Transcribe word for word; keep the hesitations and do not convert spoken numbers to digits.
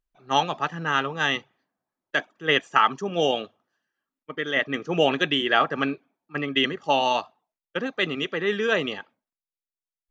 น้องอะพัฒนาแล้วไง จากเรต สาม ชั่วโมง มาเป็นเรต หนึ่ง ชั่วโมงนี่ก็ดีแล้ว แต่มัน มันยังดีไม่พอ แล้วถ้าเป็นอย่างนี้ไปเรื่อย ๆ เนี่ย